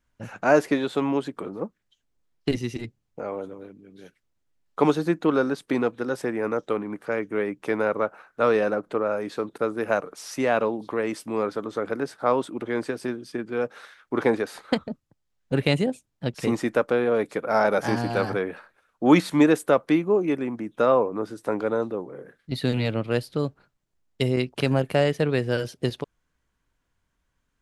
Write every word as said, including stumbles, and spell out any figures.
Ah, es que ellos son músicos, ¿no? Sí, sí, sí. Ah, bueno, bien, bien, bien. ¿Cómo se titula el spin-off de la serie anatómica de Grey que narra la vida de la doctora Addison tras dejar Seattle, Grace, mudarse a Los Ángeles? House, urgencias, sí, sí, sí, urgencias. ¿Urgencias? Sin Ok. cita previa, Becker. Ah, era sin cita Ah, previa. Uy, mira, está Pigo y el invitado. Nos están ganando, güey. y se unieron resto. Eh, ¿qué marca de cervezas es